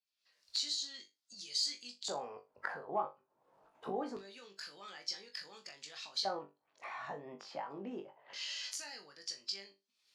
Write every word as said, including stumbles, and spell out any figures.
其实也是一种渴望。我为什么用渴望来讲？因为渴望感觉好像很强烈。在我的诊间